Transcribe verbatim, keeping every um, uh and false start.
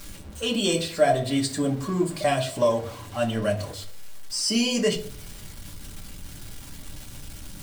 eighty-eight strategies to improve cash flow on your rentals. See the